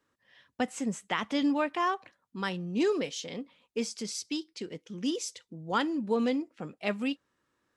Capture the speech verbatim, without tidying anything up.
But since that didn't work out, my new mission is to speak to at least one woman from every